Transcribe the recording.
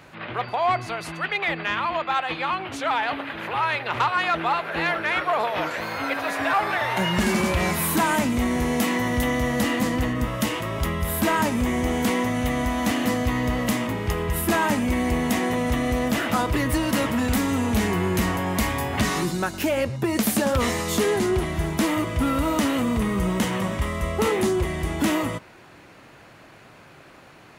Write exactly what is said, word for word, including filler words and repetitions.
Reports are streaming in now about a young child flying high above their neighborhood. It's astounding. And we're flying, flying, flying up into the blue. With my cape, it's so true. Ooh, ooh.